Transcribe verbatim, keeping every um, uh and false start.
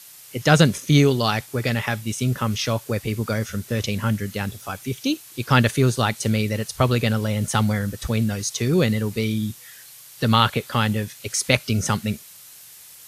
it doesn't feel like we're going to have this income shock where people go from thirteen hundred down to five fifty. It kind of feels like to me that it's probably going to land somewhere in between those two, and it'll be the market kind of expecting something